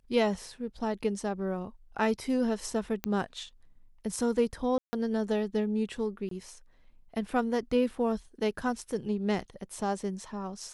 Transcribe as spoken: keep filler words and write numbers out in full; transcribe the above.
"Yes," replied Genzaburô, "I too have suffered much." And so they told one another their mutual griefs, and from that day forth they constantly met at Sazen's house.